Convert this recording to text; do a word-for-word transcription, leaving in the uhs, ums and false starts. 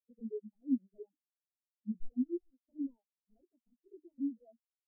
மங்களம்.